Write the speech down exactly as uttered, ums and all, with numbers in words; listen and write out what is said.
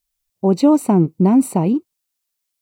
お嬢さん何歳？